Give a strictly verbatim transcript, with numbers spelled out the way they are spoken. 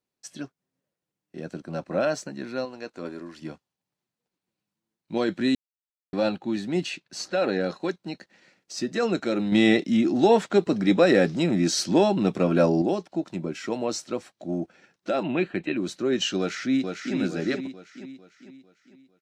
выстрел. Я только напрасно держал наготове ружье. Мой приятель Иван Кузьмич, старый охотник, сидел на корме и, ловко подгребая одним веслом, направлял лодку к небольшому островку. Там мы хотели устроить шалаши, и на заре